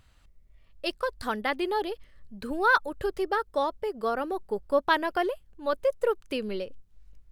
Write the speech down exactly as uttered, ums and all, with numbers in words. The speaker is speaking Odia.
ଏକ ଥଣ୍ଡା ଦିନରେ ଧୂଆଁ ଉଠୁଥିବା କପେ ଗରମ କୋକୋ ପାନ କଲେ ମୋତେ ତୃପ୍ତି ମିଳେ।